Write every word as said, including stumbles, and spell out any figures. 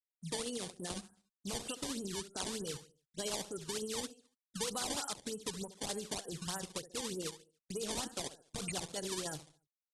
بڑی اسنا مشرقی ہندوستان میں غیاث الدین نے دوبارہ اپنی خود مختاری کا اظہار کرتے ہوئے بہار پر قبضہ کر لیا۔